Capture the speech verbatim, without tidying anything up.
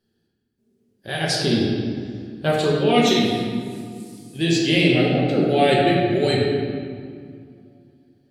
asking, after watching this game, I wonder why Big Boy